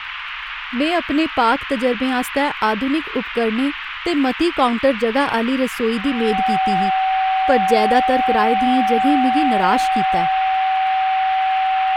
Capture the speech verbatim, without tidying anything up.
में अपने पाक तजरबें आस्तै आधुनिक उपकरणें ते मती काउंटर जगह आह्‌ली रसोई दी मेद कीती ही, पर जैदातर कराए दियें जगहें मिगी निराश कीता ऐ।